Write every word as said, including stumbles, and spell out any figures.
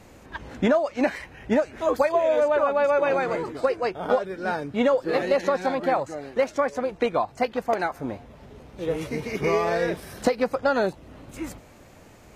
You know, you know, you know. Oh, wait, wait, wait, wait, wait, wait, wait, wait, wait, wait, wait, wait. I heard it land. You know, yeah, let, let's try something else. Let's try something bigger. Take your phone out for me. Jesus Christ. Take your phone. No, no.